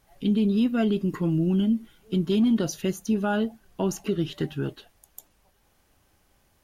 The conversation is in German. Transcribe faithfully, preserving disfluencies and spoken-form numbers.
in den jeweiligen Kommunen, in denen das Festival ausgerichtet wird.